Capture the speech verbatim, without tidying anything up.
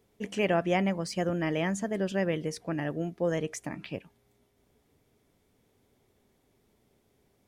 El clero había negociado una alianza de los rebeldes con algún poder extranjero.